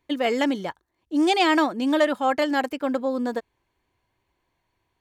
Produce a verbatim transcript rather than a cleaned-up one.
വെള്ളമില്ല! ഇങ്ങനെയാണോ നിങ്ങൾ ഒരു ഹോട്ടൽ നടത്തിക്കൊണ്ടുപോകുന്നത്?